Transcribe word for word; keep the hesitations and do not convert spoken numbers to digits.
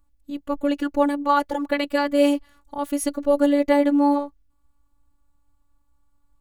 இப்ப குளிக்க போன பாத்ரூம் கிடைக்காதே. ஆபீஸுக்கு போக லேட் ஆயிடுமோ?